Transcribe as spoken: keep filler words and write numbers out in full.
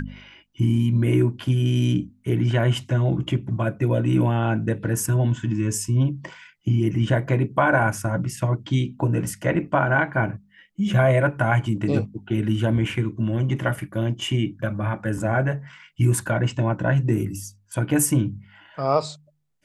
E meio que eles já estão, tipo, bateu ali uma depressão, vamos dizer assim, e eles já querem parar, sabe? Só que quando eles querem parar, cara, já era tarde, entendeu? Sim. Porque eles já mexeram com um monte de traficante da barra pesada e os caras estão atrás deles. Só que assim, Ah, sim.